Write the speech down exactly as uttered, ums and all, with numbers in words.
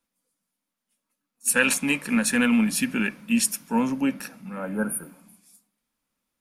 Selznick nació en el municipio de East Brunswick, Nueva Jersey.